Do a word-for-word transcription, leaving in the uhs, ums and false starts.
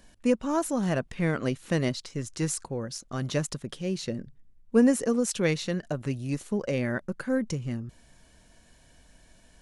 The apostle had apparently finished his discourse on justification when this illustration of the youthful heir occurred to him.